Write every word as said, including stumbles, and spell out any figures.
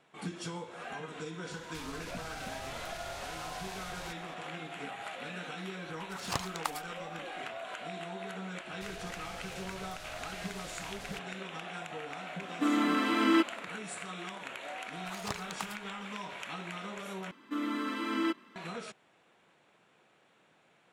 പ്രാർത്ഥിച്ചു. അവിടെ ദൈവശക്തി വെളിപ്പെടാൻ ദൈവം തന്നിരിക്കുക. എന്റെ കയ്യിൽ രോഗശാന്തിയുടെ വരം തന്നിരിക്കുക. ഈ രോഗികളെ കൈവച്ച് പ്രാർത്ഥിച്ചുകൊണ്ട് അത്ഭുത സൗഖ്യം ദൈവം നൽകാൻ പോകും. അത്ഭുത ക്രൈസ്തല്ലോ നീ എന്ത് ദർശനം കാണുന്നോ അത് നിറവേറുവാൻ